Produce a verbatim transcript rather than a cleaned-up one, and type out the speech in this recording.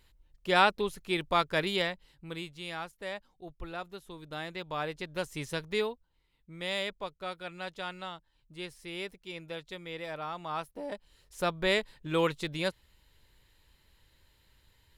क्या तुस कृपा करियै मरीजें आस्तै उपलब्ध सुविधाएं दे बारे च दस्सी सकदे ओ? में एह् पक्का करना चाह्न्नां जे सेह्त केंदर च मेरे अराम आस्तै सब्भै लोड़चदियां